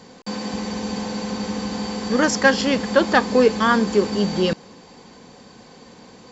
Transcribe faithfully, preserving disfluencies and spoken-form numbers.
Ну расскажи, кто такой ангел и демон?